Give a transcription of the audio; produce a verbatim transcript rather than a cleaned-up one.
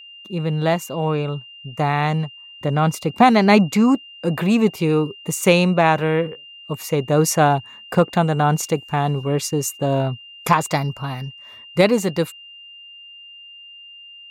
even less oil than the nonstick pan. And I do agree with you, the same batter of, say, dosa cooked on the nonstick pan versus the cast iron pan, there is a difference.